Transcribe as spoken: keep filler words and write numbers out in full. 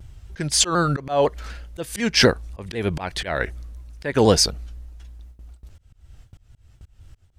concerned about the future of David Bakhtiari. Take a listen.